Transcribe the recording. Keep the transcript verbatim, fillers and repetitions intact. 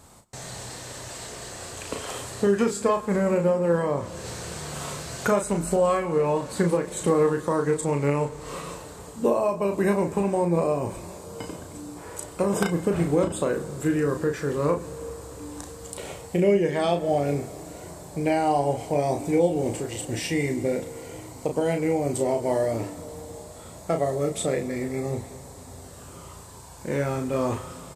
They're just stuffing in another uh, custom flywheel. Seems like just about every car gets one now. Uh, but we haven't put them on the... Uh, I don't think we put any website video or pictures up. You know you have one now. Well, the old ones were just machined, but the brand new ones will have our, uh, have our website name, you know. And... Uh,